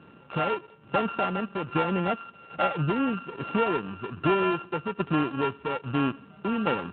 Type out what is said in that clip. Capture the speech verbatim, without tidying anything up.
Okay, thanks, Simon, for joining us. Uh, these hearings deal specifically with uh, the email